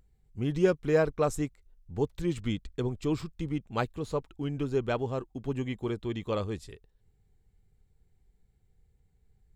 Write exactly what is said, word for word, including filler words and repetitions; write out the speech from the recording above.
media player classic বত্রিশ bit এবং চৌষট্টি বিট মাইক্রোসফট উইন্ডোজে ব্যবহার উপযোগী করে তৈরি করা হয়েছে